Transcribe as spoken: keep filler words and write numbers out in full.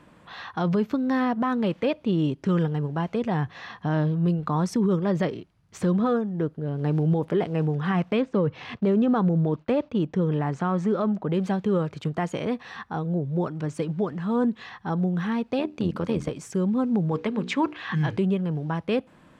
À, với Phương Nga, ba ngày Tết thì thường là ngày mùng ba Tết là à, mình có xu hướng là dậy sớm hơn được ngày mùng một với lại ngày mùng hai Tết rồi. Nếu như mà mùng một Tết thì thường là do dư âm của đêm giao thừa thì chúng ta sẽ uh, ngủ muộn và dậy muộn hơn. Uh, mùng hai Tết thì có thể dậy sớm hơn mùng một Tết một chút. Ừ. Uh, tuy nhiên ngày mùng ba Tết